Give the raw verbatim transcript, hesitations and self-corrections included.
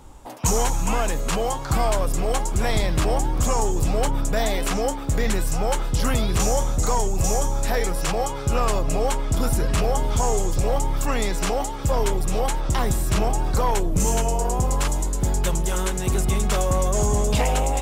More money, more cars, more land, more clothes, more bags, more business, more dreams, more goals, more haters, more love, more pussy, more hoes, more friends, more foes, more ice, more gold. More, them young niggas getting gold.